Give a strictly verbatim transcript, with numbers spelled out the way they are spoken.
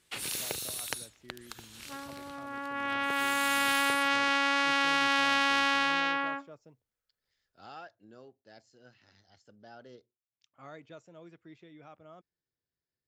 after that series and a couple comments from the Justin? Uh, nope. That's uh, that's about it. All right, Justin. Always appreciate you hopping on.